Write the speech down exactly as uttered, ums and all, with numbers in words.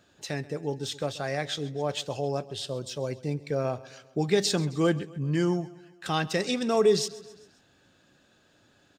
content that we'll discuss. I actually watched the whole episode, so I think uh, we'll get some good new content, even though it is